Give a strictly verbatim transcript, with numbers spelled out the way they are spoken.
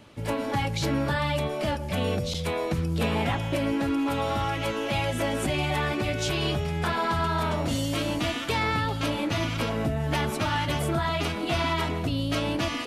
Complexion like a peach. Get up in the morning, there's a zit on your cheek. Oh, being a gal in a girl, that's what it's like, yeah. Being a